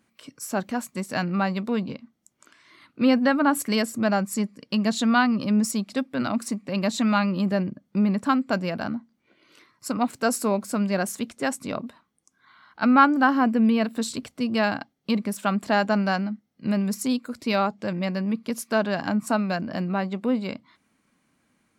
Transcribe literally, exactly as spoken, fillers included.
sarkastiskt än Maja Boogie. Medlemmarna slets mellan sitt engagemang i musikgruppen och sitt engagemang i den militanta delen, som ofta såg som deras viktigaste jobb. Amanda hade mer försiktiga yrkesframträdanden med musik och teater med en mycket större ensemble än Maja Boogie.